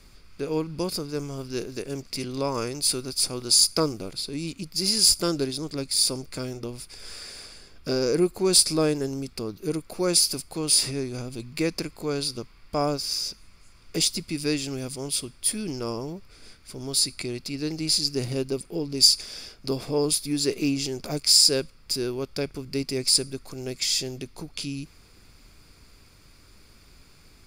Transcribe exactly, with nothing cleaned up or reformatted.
they all both of them have the, the empty line, so that's how the standard. So it, this is standard, it's not like some kind of uh, request line and method. A request, of course, here you have a get request, the path, H T T P version we have also two now for more security. Then this is the head of all this, the host, user agent, accept, uh, what type of data accept, the connection, the cookie.